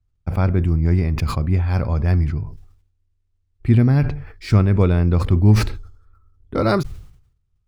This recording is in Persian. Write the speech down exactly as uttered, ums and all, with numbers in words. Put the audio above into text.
سفر به دنیای انتخابی هر آدمی رو. پیرمرد شانه بالا انداخت و گفت دارم